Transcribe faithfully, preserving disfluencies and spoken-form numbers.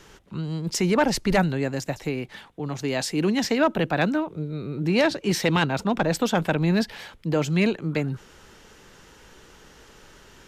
mmm, se lleva respirando ya desde hace unos días. Iruña se lleva preparando mmm, días y semanas, ¿no?, para estos Sanfermines dos mil veinte.